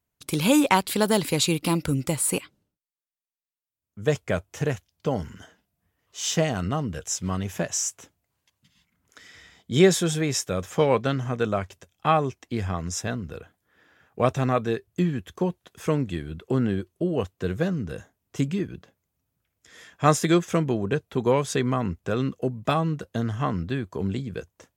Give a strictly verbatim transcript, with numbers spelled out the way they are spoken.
till hej at philadelphiakyrkan punkt se. Vecka tretton. Tjänandets manifest. Jesus visste att Fadern hade lagt allt i hans händer och att han hade utgått från Gud och nu återvände till Gud. Han steg upp från bordet, tog av sig manteln och band en handduk om livet.